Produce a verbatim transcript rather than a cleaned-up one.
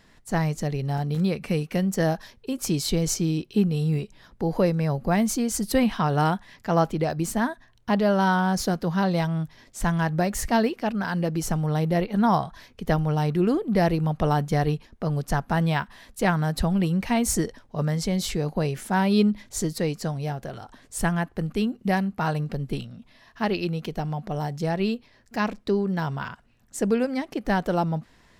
在这里呢，您也可以跟着一起学习印尼语，不会没有关系是最好了。Kalau tidak bisa adalah suatu hal yang sangat baik sekali karena Anda bisa mulai dari nol. Kita mulai dulu dari mempelajari pengucapannya. 这样呢，从零开始，我们先学会发音是最重要的了。Sangat penting dan paling penting. Hari ini kita mempelajari kartu nama. Sebelumnya kita telah mem